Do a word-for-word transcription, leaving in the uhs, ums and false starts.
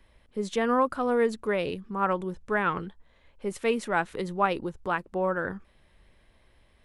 His general color is gray, mottled with brown. His face ruff is white with black border.